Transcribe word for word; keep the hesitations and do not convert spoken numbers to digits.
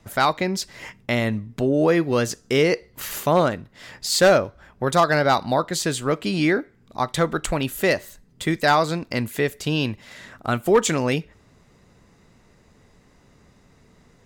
Falcons, and boy, was it fun. So we're talking about Marcus's rookie year, October twenty-fifth, two thousand fifteen. Unfortunately,